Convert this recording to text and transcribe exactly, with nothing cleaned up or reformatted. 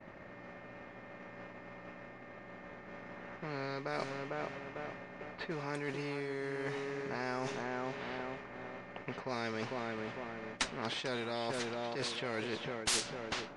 Uh, about, about, about two hundred here. Now, now, now. I'm climbing, climbing, climbing. I'll shut it off. Shut it off. Discharge it. Discharge it. Discharge it.